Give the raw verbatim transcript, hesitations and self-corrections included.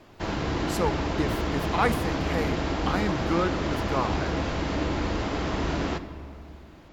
So if, if I think, hey, I am good with God,